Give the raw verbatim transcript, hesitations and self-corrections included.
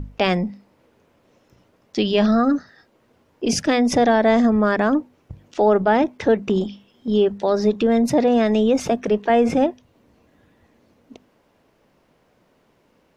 Ten. तो यहाँ इसका आंसर आ रहा है हमारा फोर बाय थर्टी। ये पॉजिटिव आंसर है, यानी ये सेक्रीफाइस है।